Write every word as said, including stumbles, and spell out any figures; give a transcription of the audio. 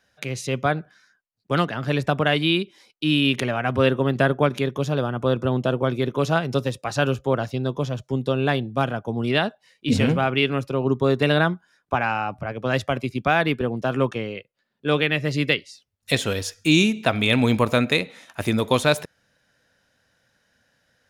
que sepan, bueno, que Ángel está por allí y que le van a poder comentar cualquier cosa, le van a poder preguntar cualquier cosa. Entonces, pasaros por haciendocosas.online barra comunidad y uh-huh. se os va a abrir nuestro grupo de Telegram para, para que podáis participar y preguntar lo que, lo que necesitéis. Eso es. Y también, muy importante, Haciendo Cosas